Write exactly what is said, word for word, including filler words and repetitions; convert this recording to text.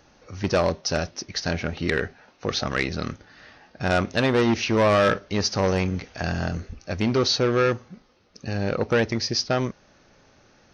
without that extension here for some reason. Um, anyway, if you are installing um, a Windows Server uh, operating system,